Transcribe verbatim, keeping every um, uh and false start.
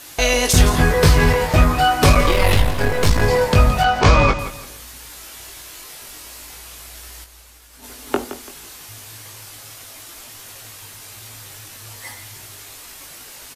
It's you.